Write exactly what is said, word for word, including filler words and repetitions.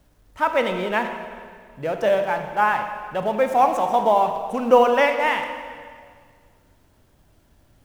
ถ้าเป็นอย่างนี้นะเดี๋ยวเจอกันได้เดี๋ยวผมไปฟ้องสคบคุณโดนเละแน่